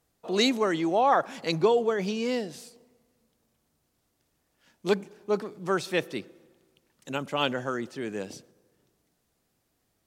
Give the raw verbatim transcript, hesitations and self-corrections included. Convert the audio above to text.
Leave where you are and go where he is. Look, look at verse fifty. And I'm trying to hurry through this.